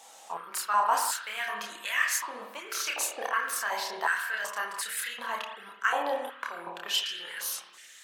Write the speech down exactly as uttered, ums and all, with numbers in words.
Und zwar, was wären die ersten, winzigsten Anzeichen dafür, dass deine Zufriedenheit um einen Punkt gestiegen ist?